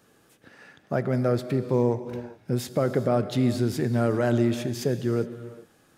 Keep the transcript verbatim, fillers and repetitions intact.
Like when those people spoke about Jesus in a rally, she said, you're a